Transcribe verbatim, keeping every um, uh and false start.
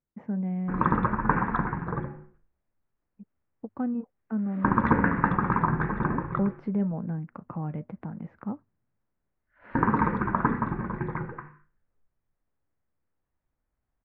ですね。他に、あの、なんか、ありますお家でも何か買われてたんですか？